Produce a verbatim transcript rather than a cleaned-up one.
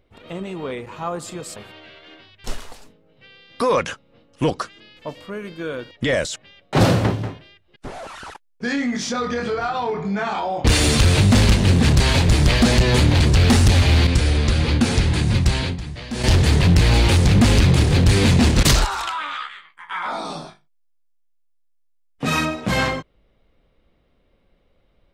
Anyway, how is your life? Good. Look. Oh, pretty good. Yes. Things shall get loud now.